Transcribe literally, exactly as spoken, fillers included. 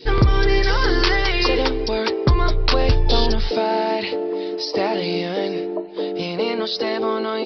The morning or late. Set at work, on my way, bonafide stallion. Ain't no stable, no.